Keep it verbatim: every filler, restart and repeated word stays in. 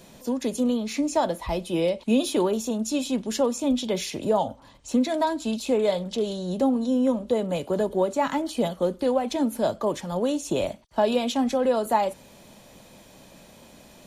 阻止禁令生效的裁决，允许微信继续不受限制的使用。行政当局确认这一移动应用对美国的国家安全和对外政策构成了威胁。法院上周六在